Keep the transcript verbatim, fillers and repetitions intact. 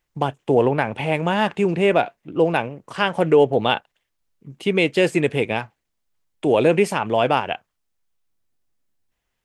บัตรตั๋วโรงหนังแพงมากที่กรุงเทพอะโรงหนังข้างคอนโดผมอะที่เมเจอร์ซีนิเพ็กนะตั๋วเริ่มที่สามร้อยบาทอะ